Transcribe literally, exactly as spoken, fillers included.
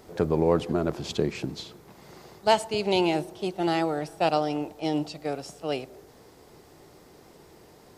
of the Lord's manifestations. Last evening, as Keith and I were settling in to go to sleep,